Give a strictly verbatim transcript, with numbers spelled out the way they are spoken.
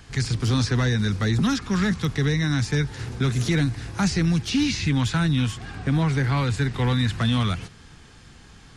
Que estas personas se vayan del país. No es correcto que vengan a hacer lo que quieran. Hace muchísimos años hemos dejado de ser colonia española.